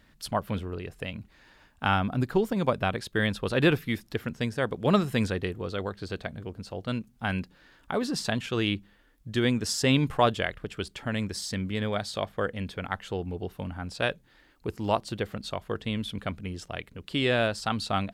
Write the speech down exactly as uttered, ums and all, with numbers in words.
smartphones were really a thing. Um, and the cool thing about that experience was I did a few different things there, but one of the things I did was I worked as a technical consultant, and I was essentially doing the same project, which was turning the Symbian O S software into an actual mobile phone handset with lots of different software teams from companies like Nokia, Samsung,